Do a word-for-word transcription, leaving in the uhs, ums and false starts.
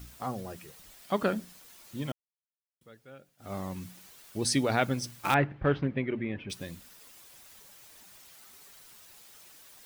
I don't like it. Okay. You know, like that. Um, we'll see what happens. I personally think it'll be interesting.